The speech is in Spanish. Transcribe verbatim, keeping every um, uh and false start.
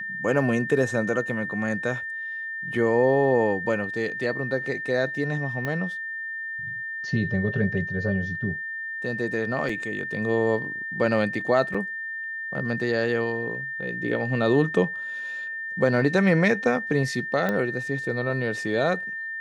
Bueno, muy interesante lo que me comentas. Yo, bueno, te, te iba a preguntar qué, qué edad tienes más o menos. Sí, tengo treinta y tres años, ¿y tú? Treinta y tres, ¿no? Y que yo tengo, bueno, veinticuatro. Realmente ya yo, eh, digamos, un adulto. Bueno, ahorita mi meta principal, ahorita estoy estudiando en la universidad.